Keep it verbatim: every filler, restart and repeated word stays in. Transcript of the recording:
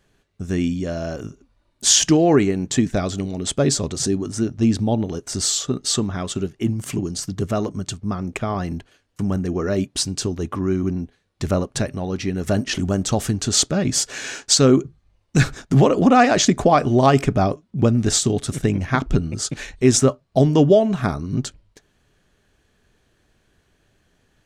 the uh, story in two thousand one: A Space Odyssey was that these monoliths have somehow sort of influenced the development of mankind from when they were apes until they grew and developed technology and eventually went off into space. So what what I actually quite like about when this sort of thing happens is that on the one hand,